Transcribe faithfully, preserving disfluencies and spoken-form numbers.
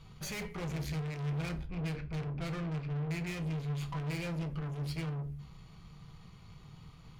y profesionalidad despertaron las envidias de sus colegas de profesión.